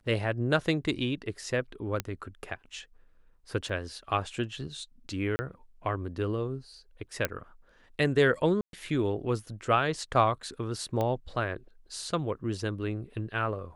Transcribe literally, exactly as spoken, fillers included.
They had nothing to eat except what they could catch, such as ostriches, deer, armadillos, et cetera. And their only fuel was the dry stalks of a small plant somewhat resembling an aloe.